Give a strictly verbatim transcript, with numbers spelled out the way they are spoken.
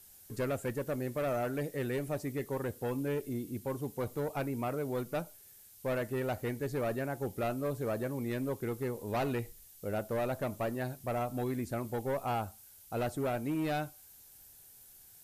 Ya la fecha también para darles el énfasis que corresponde y, y por supuesto animar de vuelta para que la gente se vayan acoplando, se vayan uniendo. Creo que vale, ¿verdad?, todas las campañas para movilizar un poco a, a la ciudadanía,